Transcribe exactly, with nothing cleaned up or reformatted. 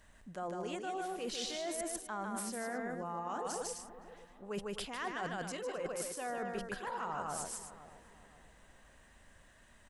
The little fish's answer was, "We cannot do it, sir, because..."